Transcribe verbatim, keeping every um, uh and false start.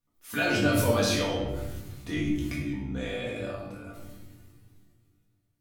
Flash d'information. T'es qu'une merde.